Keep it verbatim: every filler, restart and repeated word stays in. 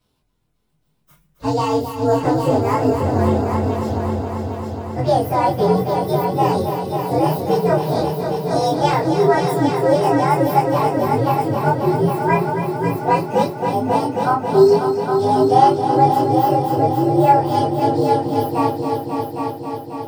Hey guys, welcome to another story. Okay, so I think this is nice. So let's pick okay. And now, if you want to create another subject, you have to copy this one. Right click and then copy. And then you want to listen to the video and video.